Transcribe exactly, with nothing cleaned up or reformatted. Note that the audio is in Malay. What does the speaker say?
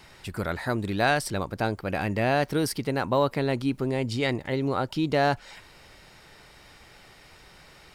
Syukur Alhamdulillah. Selamat petang kepada anda. Terus kita nak bawakan lagi pengajian ilmu akidah